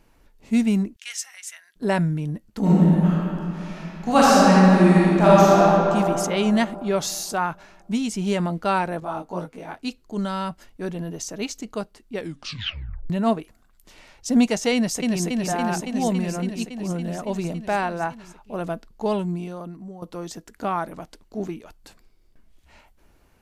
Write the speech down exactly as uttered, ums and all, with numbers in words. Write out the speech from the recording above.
Hyvin kesäisen lämmin tunnelma. Kuvassa näkyy taustalla kiviseinä, jossa viisi hieman kaarevaa korkeaa ikkunaa, joiden edessä ristikot ja yksi ovi. Se, mikä seinässä kiinnittää huomioon, on ikkunoiden ja ovien päällä olevat kolmion muotoiset kaarevat kuviot.